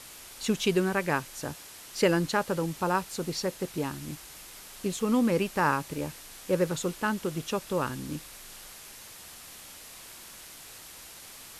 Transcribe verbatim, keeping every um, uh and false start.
Si uccide una ragazza, si è lanciata da un palazzo di sette piani. Il suo nome è Rita Atria e aveva soltanto diciotto anni.